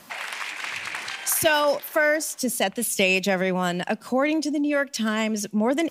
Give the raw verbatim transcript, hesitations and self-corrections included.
So first, to set the stage, everyone, according to the New York Times, more than